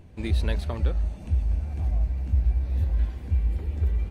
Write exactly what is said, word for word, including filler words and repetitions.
the snacks counter.